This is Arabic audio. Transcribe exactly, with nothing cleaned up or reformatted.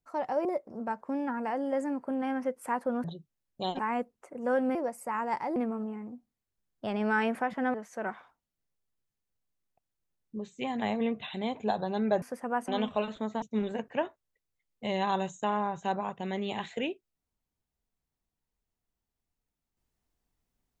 متأخر قوي. بكون على الأقل لازم أكون نايمة ست ساعات ونص يعني ساعات، اللي هو المية، بس على الأقل مينيمم يعني. يعني ما ينفعش أنام الصراحة. بصي انا ايام الامتحانات لا بنام بدري. نص سبع ان انا ساعات خلاص مثلا في مذاكره آه، على الساعه سبعة تمانية اخري.